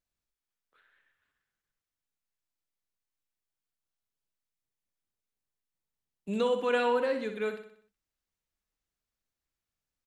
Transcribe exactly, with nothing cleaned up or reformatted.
No por ahora, yo creo que